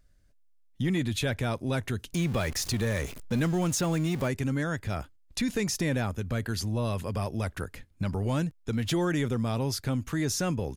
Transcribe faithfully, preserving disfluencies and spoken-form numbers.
You need to check out Lectric E-Bikes today, the number one selling e-bike in America. Two things stand out that bikers love about Lectric. Number one, the majority of their models come pre-assembled,